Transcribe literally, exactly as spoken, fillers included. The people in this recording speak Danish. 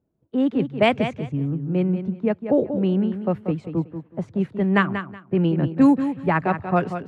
Ikke hvad det skal hedde, men det giver god mening for Facebook at skifte navn. Det mener du, Jakob Holst